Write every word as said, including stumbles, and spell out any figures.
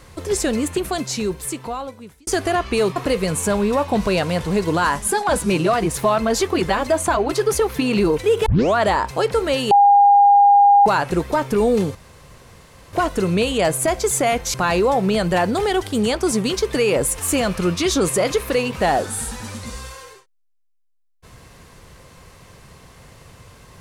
Nutricionista infantil, psicólogo e fisioterapeuta. A prevenção e o acompanhamento regular são as melhores formas de cuidar da saúde do seu filho. Liga agora, oito seis quatro quatro um quatro seis sete sete. Paio Almendra, número quinhentos e vinte e três, Centro de José de Freitas.